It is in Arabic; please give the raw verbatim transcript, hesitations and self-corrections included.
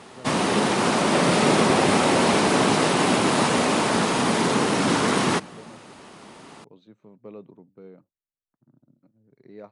وظيفة في بلد أوروبية. إيه